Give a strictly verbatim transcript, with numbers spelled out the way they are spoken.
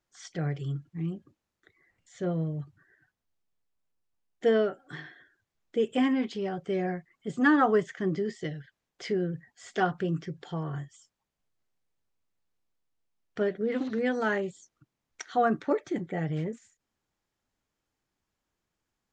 starting, right? So the the energy out there is not always conducive to stopping to pause. But we don't realize how important that is.